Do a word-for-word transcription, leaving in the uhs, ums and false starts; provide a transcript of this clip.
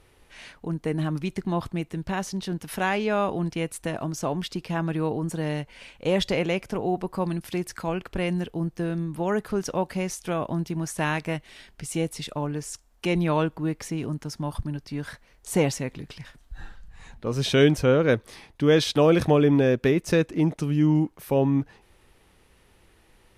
Und dann haben wir weitergemacht mit dem Passenger und der Freya. Und jetzt äh, am Samstag haben wir ja unsere erste Elektro oben gekommen mit Fritz Kalkbrenner und dem Oracles Orchestra. Und ich muss sagen, bis jetzt ist alles genial gut gewesen und das macht mich natürlich sehr, sehr glücklich. Das ist schön zu hören. Du hast neulich mal in einem B Z-Interview vom